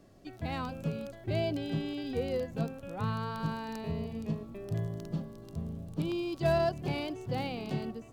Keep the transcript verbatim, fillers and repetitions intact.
He counts each penny is a crime. He just can't stand to